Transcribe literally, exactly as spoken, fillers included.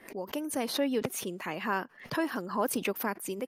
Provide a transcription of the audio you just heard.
和經濟需要的前提下，推行可持續發展的